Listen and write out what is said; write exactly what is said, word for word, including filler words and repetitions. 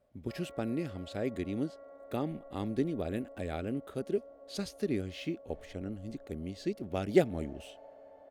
بہٕ چھس پننہ ہمسایہ گری منٛز کم آمدنی والین عیالن خٲطرٕ سستہٕ رہٲیشی آپشنن ہنٛز کمی سۭتۍ واریاہ مایوس۔